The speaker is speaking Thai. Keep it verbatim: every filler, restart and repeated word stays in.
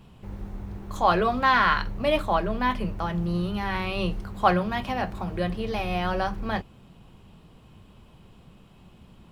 ขอล่วงหน้าไม่ได้ขอล่วงหน้าถึงตอนนี้ไงขอล่วงหน้าแค่แบบของเดือนที่แล้วแล้วมัน